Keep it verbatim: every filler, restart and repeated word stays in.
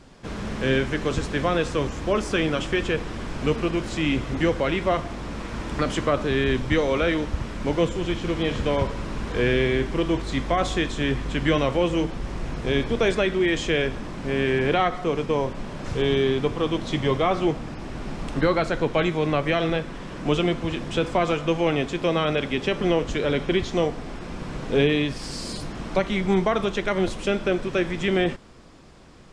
Wykorzystywane są w Polsce i na świecie do produkcji biopaliwa, na przykład biooleju. Mogą służyć również do produkcji paszy czy, czy bionawozu. Tutaj znajduje się reaktor do, do produkcji biogazu. Biogaz jako paliwo odnawialne możemy przetwarzać dowolnie, czy to na energię cieplną, czy elektryczną. Z takim bardzo ciekawym sprzętem tutaj widzimy